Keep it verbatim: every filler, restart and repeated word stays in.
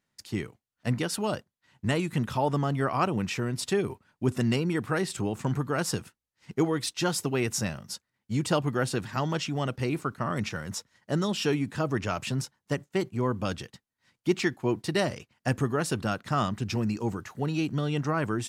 Q. And guess what? Now you can call them on your auto insurance too with the Name Your Price tool from Progressive. It works just the way it sounds. You tell Progressive how much you want to pay for car insurance, and they'll show you coverage options that fit your budget. Get your quote today at Progressive dot com to join the over twenty-eight million drivers